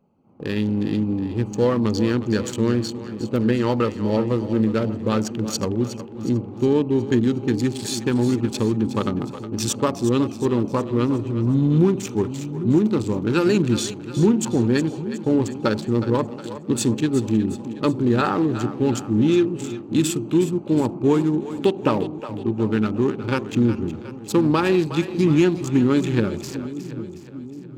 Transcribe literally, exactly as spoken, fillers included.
em em reformas, em ampliações e também obras novas de unidades básicas de saúde em todo o período que existe o Sistema Único de Saúde do Paraná. Esses quatro anos foram quatro anos de muito esforço, muitas obras. Além disso, muitos convênios com hospitais filantrópicos, no sentido de ampliá-los, de construí-los, isso tudo com apoio total do governador Ratinho Júnior. São mais de quinhentos milhões de reais.